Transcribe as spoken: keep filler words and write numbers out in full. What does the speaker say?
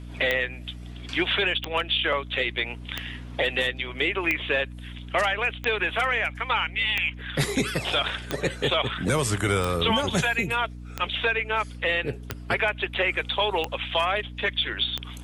and you finished one show taping, and then you immediately said, all right, let's do this. Hurry up. Come on. Yeah. so, so that was a good... Uh, so I'm setting up. I'm setting up, and I got to take a total of five pictures